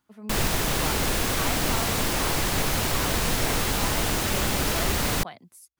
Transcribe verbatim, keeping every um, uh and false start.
From I follow Quince.